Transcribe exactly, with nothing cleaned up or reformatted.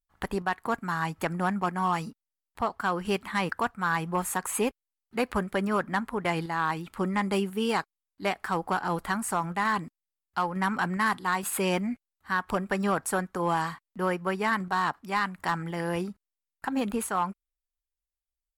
ปฏิบัติกฎหมายจำนวนบ่น้อยเพราะเขาเฮ็ดให้กฎหมายบ่ศักดิ์สิทธิ์ได้ผลประโยชน์นำผู้ใดหลายผู้นั้นได้เวียกและเขาก็เอาทั้งสองด้านเอานำอำนาจหลายเสนหาผลประโยชน์ส่วนตัวโดยบ่ย่านบาปย่านกรรมเลยคำเห็นที่สอง